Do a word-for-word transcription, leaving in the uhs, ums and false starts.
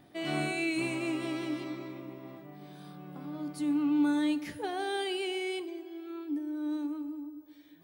I'll do my crying.